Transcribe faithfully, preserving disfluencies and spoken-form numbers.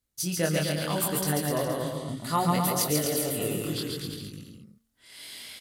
Siegermengen aufgeteilt worden und kaum etwas wäre von ihr übrig geblieben.